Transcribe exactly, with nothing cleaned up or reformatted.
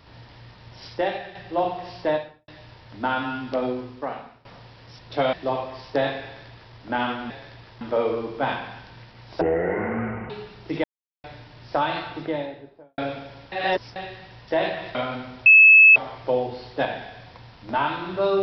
Step, lock, step, mambo front. Turn, lock, step, mambo back. Side together, side together, turn, step, step, turn, full step. Mambo